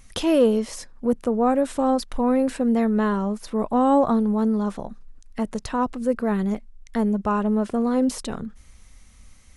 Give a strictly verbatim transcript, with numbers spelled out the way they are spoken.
caves, with the waterfalls pouring from their mouths, were all on one level, at the top of the granite and the bottom of the limestone.